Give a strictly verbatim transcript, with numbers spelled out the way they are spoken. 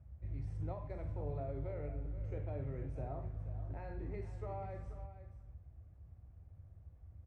He's not going to fall over and trip over himself, and his strides